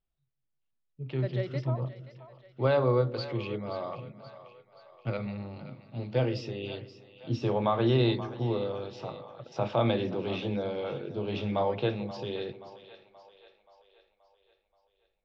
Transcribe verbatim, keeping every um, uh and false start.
Ok, T'as ok, déjà très été, toi? sympa. Ouais, ouais, ouais, parce que j'ai ma, euh, mon, mon père, il s'est, il s'est remarié et du coup, euh, sa, sa femme, elle est d'origine, euh, d'origine marocaine, donc c'est,